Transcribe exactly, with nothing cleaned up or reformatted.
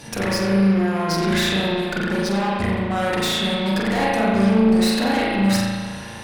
Это разумное завершение, когда я принимаю решение, когда это обоюдная история.